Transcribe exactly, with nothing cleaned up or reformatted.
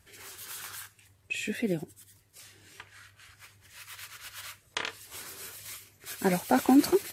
je fais les ronds. Alors par contre,